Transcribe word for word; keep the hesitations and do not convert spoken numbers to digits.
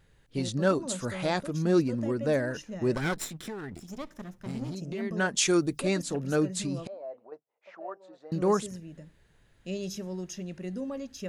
His notes for half a million were there without security, and he dared not show the canceled notes he had with Schwartz's endorsement.